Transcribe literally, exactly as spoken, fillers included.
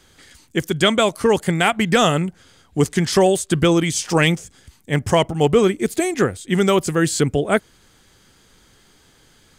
If the dumbbell curl cannot be done with control, stability, strength, and proper mobility, it's dangerous, even though it's a very simple exercise.